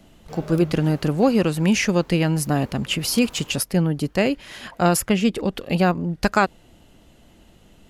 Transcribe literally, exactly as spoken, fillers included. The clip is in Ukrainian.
Повітряної тривоги розміщувати, я не знаю, там чи всіх, чи частину дітей. Скажіть, от я така